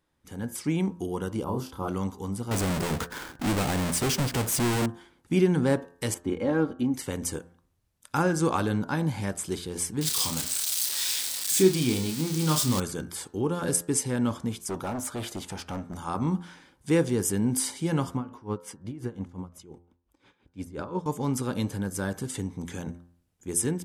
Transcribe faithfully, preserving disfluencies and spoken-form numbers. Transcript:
Internetstream oder die Ausstrahlung unserer Sendung über eine Zwischenstation wie den Web S D R in Twente. Also allen ein herzliches Willkommen. Für diejenigen, die noch neu sind oder es bisher noch nicht so ganz richtig verstanden haben, wer wir sind, hier nochmal kurz diese Information, die Sie auch auf unserer Internetseite finden können. Wir sind